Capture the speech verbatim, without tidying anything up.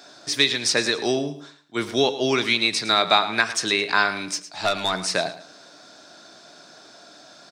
This vision says it all with what all of you need to know about Natalie and her mindset.